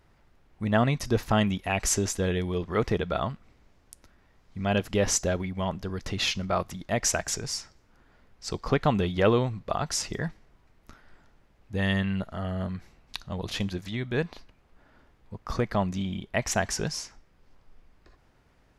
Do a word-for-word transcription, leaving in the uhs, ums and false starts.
We now need to define the axis that it will rotate about. You might have guessed that we want the rotation about the x-axis. So click on the yellow box here. Then um, I will change the view a bit. We'll click on the x-axis.